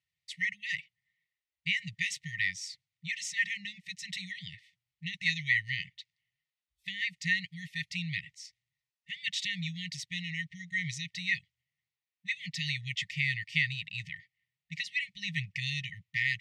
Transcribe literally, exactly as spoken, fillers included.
It's right away. And the best part is, you decide how Noom fits into your life, not the other way around. Five, ten, or fifteen minutes. How much time you want to spend on our program is up to you. We won't tell you what you can or can't eat either, because we don't believe in good or bad